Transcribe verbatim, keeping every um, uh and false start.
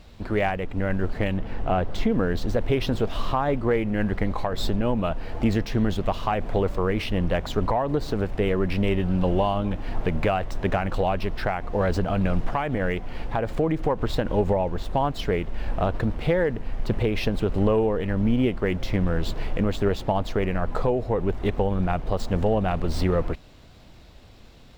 Pancreatic neuroendocrine uh, tumors is that patients with high-grade neuroendocrine carcinoma, these are tumors with a high proliferation index, regardless of if they originated in the lung, the gut, the gynecologic tract, or as an unknown primary, had a forty-four percent overall response rate uh, compared to patients with low or intermediate grade tumors, in which the response rate in our cohort with ipilimumab plus nivolumab was zero percent.